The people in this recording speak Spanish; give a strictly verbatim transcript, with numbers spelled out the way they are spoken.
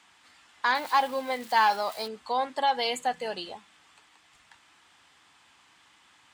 han argumentado en contra de esta teoría.